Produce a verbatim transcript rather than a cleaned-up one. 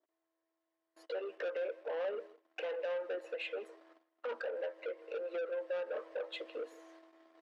Still today, all candomblé sessions are conducted in Yoruba, not Portuguese.